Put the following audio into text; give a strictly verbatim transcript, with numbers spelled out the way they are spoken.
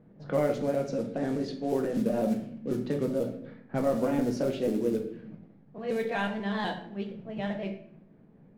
NASCAR as well. It's a family sport, and um, we're tickled to have our brand associated with it. When we were driving up, we, we got a big